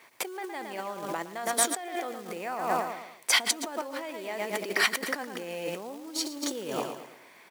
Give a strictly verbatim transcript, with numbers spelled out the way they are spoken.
틈만 나면 만나서 수다를 떠는데요. 자주 봐도 할 이야기들이 가득한 게 너무 신기해요.